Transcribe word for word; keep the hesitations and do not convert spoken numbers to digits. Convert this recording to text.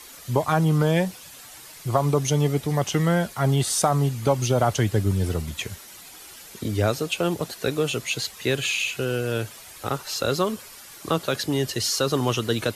bo ani my wam dobrze nie wytłumaczymy, ani sami dobrze raczej tego nie zrobicie. Ja zacząłem od tego, że przez pierwszy a, sezon, no tak mniej więcej sezon, może delikatnie